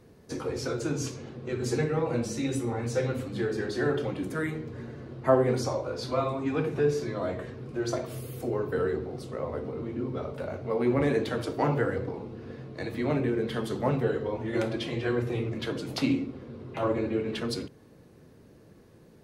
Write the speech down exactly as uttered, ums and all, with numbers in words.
So it says you have this integral and C is the line segment from zero, zero, zero to one, two, three. How are we gonna solve this? Well, you look at this and you're like, there's like four variables, bro. Like, what do we do about that? Well, we want it in terms of one variable. And if you want to do it in terms of one variable, you're gonna have to change everything in terms of t. How are we gonna do it in terms of